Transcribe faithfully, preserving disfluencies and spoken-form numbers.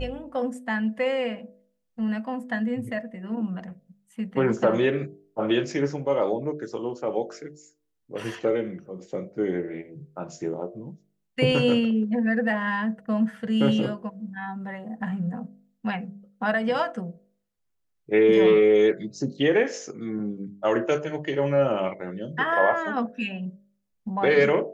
en un constante, una constante incertidumbre. Si te Pues gusta. también, también si eres un vagabundo que solo usa boxers, vas a estar en constante ansiedad, ¿no? Sí, es verdad, con frío, con hambre. Ay, no. Bueno, ahora yo o tú. Yo. Eh, si quieres, mm, ahorita tengo que ir a una reunión de trabajo, Ah, ok. Bueno. pero